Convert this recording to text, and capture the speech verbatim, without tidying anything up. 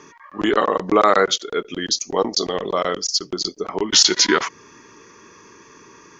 We are obliged at least once in our lives to visit the holy city of